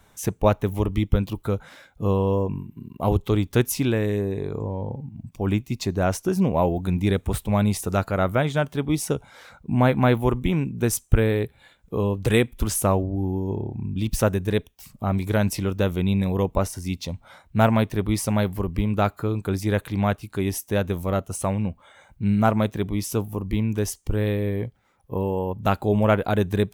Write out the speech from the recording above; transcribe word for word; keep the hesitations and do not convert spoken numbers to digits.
se poate vorbi, pentru că uh, autoritățile uh, politice de astăzi nu au o gândire postumanistă. Dacă ar avea, nici n-ar trebui să mai, mai vorbim despre uh, dreptul sau uh, lipsa de drept a migranților de a veni în Europa, să zicem. N-ar mai trebui să mai vorbim dacă încălzirea climatică este adevărată sau nu. N-ar mai trebui să vorbim despre uh, dacă omul are, are drept